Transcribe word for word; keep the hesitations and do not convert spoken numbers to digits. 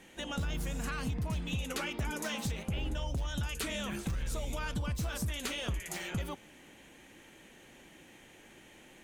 In my life and how he point me in the right direction. Ain't no one like him, so why do I trust in him? If it